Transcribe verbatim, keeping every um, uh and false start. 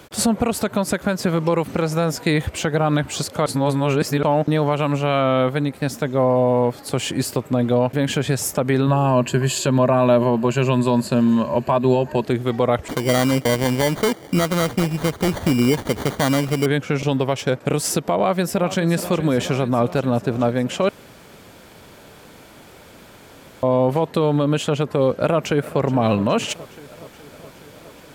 To są proste konsekwencje wyborów prezydenckich przegranych przez koalicję. Nie uważam, że wyniknie z tego coś istotnego. Większość jest stabilna. Oczywiście morale w obozie rządzącym opadło po tych wyborach przegranych rządzących. Natomiast nie widzę w tej chwili jeszcze przesłanek, żeby większość rządowa się rozsypała, więc raczej nie sformuje się żadna alternatywna większość. O wotum myślę, że to raczej formalność.